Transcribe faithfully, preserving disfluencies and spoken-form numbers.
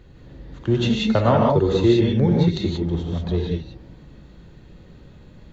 включить канал карусель, мультики буду смотреть.